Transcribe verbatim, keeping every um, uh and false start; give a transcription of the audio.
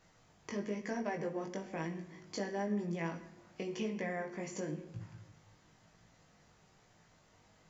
Tribeca by the Waterfront, Jalan Minyak and Canberra Crescent.